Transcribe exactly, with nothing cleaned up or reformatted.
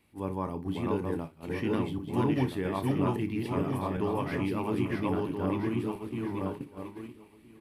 Varvara buzila dela, arena buzila, afla editia, adoa, și avazi, și avazi,